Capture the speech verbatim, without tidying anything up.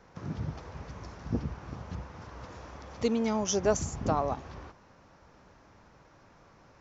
ты меня уже достала